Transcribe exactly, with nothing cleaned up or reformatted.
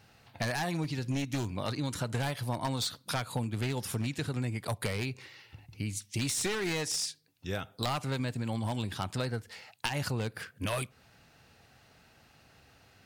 En eigenlijk moet je dat niet doen. Maar als iemand gaat dreigen van anders ga ik gewoon de wereld vernietigen, dan denk ik, oké, okay, he's, he's serious. Ja. Laten we met hem in onderhandeling gaan. Terwijl dat eigenlijk nooit